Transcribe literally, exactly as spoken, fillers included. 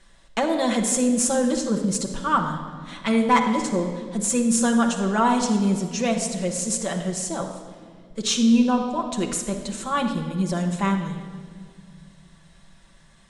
Eleanor had seen so little of Mister Palmer, and in that little had seen so much variety in his address to her sister and herself, that she knew not what to expect to find him in his own family.